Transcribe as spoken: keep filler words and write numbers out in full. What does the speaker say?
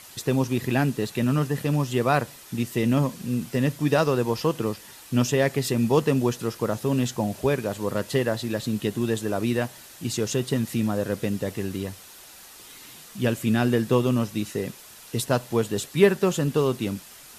estemos vigilantes, que no nos dejemos llevar. Dice, no, tened cuidado de vosotros, no sea que se emboten vuestros corazones con juergas, borracheras y las inquietudes de la vida y se os eche encima de repente aquel día. Y al final del todo nos dice, estad pues despiertos en todo tiempo,